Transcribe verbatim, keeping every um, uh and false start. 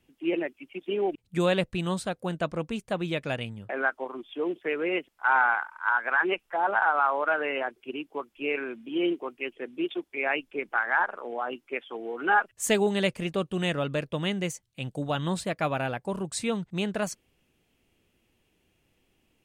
tiene adquisitivo. Joel Espinosa, cuentapropista villaclareño. La corrupción se ve a, a gran escala a la hora de adquirir cualquier bien, cualquier servicio que hay que pagar o hay que sobornar. Según el escritor tunero Alberto Méndez, en Cuba no se acabará la corrupción mientras